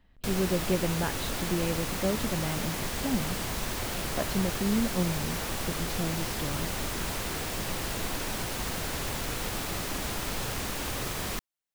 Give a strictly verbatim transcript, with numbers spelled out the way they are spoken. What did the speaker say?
He would have given much to be able to go to the man and explain, but to McLean only did he tell his story.